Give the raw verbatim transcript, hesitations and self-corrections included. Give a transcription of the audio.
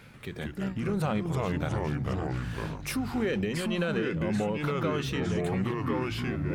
된 네. 이런 상황이 벌어진다는 겁니다. 추후에 내년이나 내, 어, 뭐 가까운 시일 내 경기